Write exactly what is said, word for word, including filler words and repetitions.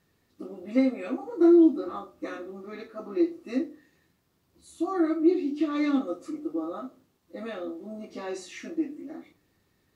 Bu bilemiyorum ama dağıldı. Yani bunu böyle kabul etti. Sonra bir hikaye anlatıldı bana. Emel Hanım bunun hikayesi şu dediler.